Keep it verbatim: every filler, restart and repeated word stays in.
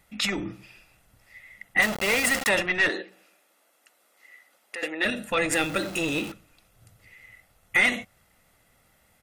Q, and there is a terminal, terminal for example A, and